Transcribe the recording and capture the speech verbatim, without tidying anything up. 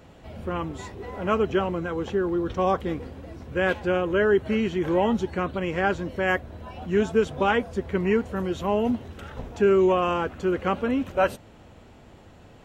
From another gentleman that was here, we were talking that uh, Larry Peasy, who owns the company, has in fact used this bike to commute from his home to uh, to the company. That's